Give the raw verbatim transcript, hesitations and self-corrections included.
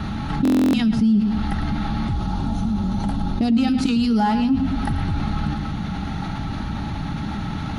D M C. Yo, D M C, are you lagging?